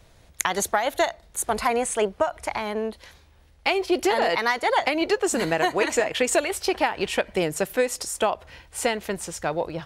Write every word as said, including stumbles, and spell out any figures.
I just braved it, spontaneously booked, and and you did and, it. And I did it. And you did this in a matter of weeks, actually. So let's check out your trip then. So first stop, San Francisco. What were you